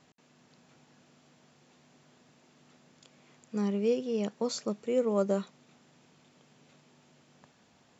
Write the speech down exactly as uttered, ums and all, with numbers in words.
норвегия осло природа